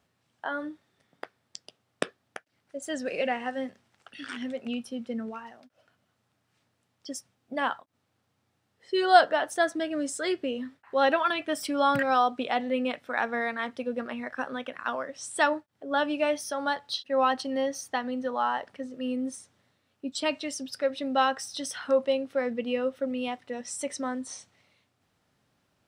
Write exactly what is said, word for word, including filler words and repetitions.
Um, this is weird. I haven't, I haven't YouTubed in a while. Just no. See, look, that stuff's making me sleepy. Well, I don't want to make this too long or I'll be editing it forever and I have to go get my hair cut in like an hour. So, I love you guys so much. If you're watching this, that means a lot because it means you checked your subscription box just hoping for a video from me after six months.